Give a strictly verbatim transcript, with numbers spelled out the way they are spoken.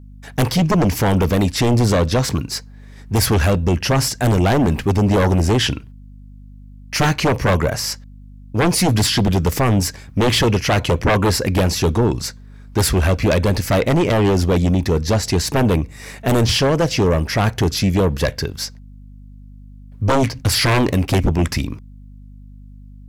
and keep them informed of any changes or adjustments. This will help build trust and alignment within the organization. Track your progress. Once you've distributed the funds, make sure to track your progress against your goals. This will help you identify any areas where you need to adjust your spending and ensure that you're on track to achieve your objectives. Build a strong and capable team.